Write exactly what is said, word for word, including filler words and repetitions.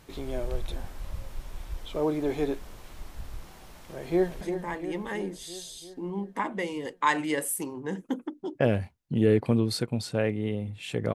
sticking out right there. So I would either hit it right here, here, tá ali, here, mas here, here, não tá bem ali assim, né? É, e aí quando você consegue chegar